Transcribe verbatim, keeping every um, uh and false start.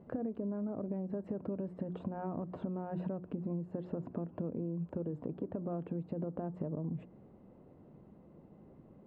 Regionalna Organizacja Turystyczna otrzymała środki z Ministerstwa Sportu i Turystyki. To była oczywiście dotacja, bo musi